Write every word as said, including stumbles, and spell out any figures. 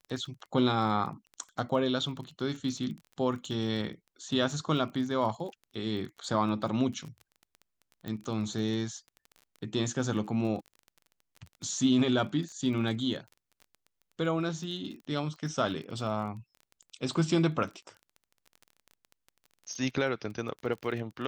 es un- con la acuarela es un poquito difícil porque si haces con lápiz debajo, eh, se va a notar mucho. Entonces, eh, tienes que hacerlo como sin el lápiz, sin una guía. Pero aún así, digamos que sale. O sea, es cuestión de práctica. Sí, claro, te entiendo. Pero por ejemplo,